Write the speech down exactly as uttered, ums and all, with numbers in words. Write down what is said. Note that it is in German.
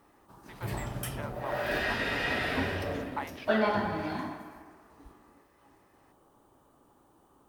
Sie verstehen sicher noch einstellen.